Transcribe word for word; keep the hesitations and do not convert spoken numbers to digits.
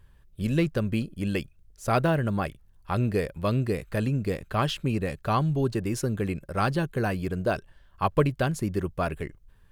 இல்லை தம்பி இல்லை சாதாரணமாய் அங்க வங்க கலிங்க காஷ்மீர காம்போஜ தேசங்களின் ராஜாக்களாயிருந்தால் அப்படித்தான் செய்திருப்பார்கள்.